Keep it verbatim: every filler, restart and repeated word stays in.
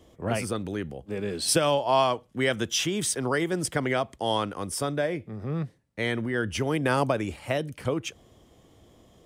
Right. This is unbelievable. It is. So uh, we have the Chiefs and Ravens coming up on, on Sunday. Mm-hmm. And we are joined now by the head coach